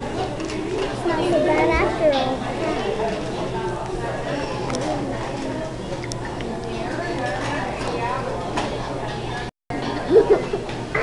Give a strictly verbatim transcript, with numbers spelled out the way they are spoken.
It's not so bad after all.